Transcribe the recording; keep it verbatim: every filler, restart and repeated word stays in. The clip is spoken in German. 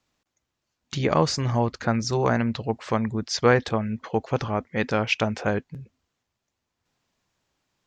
Die Außenhaut kann so einem Druck von gut zwei Tonnen pro Quadratmeter standhalten.